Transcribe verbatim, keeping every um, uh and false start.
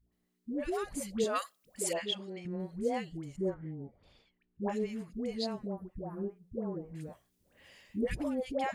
Le vingt-sept juin, c'est la journée mondiale des araignées. Avez-vous déjà entendu parler du mouvement ? Le premier cas